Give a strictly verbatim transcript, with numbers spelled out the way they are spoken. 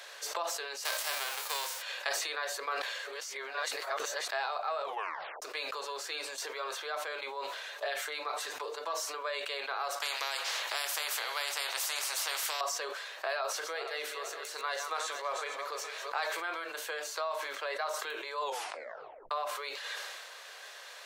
Boston in September, and of course, as soon as the man was given out of Bengals all season, to be honest. We have only won uh, three matches, but the Boston away game, that has been my uh, favourite away day of the season so far. So uh, that was a great day for us. It was a nice massive win, because I can remember in the first half we played absolutely awful. Half we